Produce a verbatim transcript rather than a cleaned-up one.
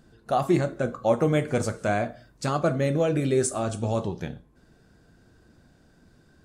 काफ़ी हद तक ऑटोमेट कर सकता है, जहां पर मैनुअल डिलेस आज बहुत होते हैं।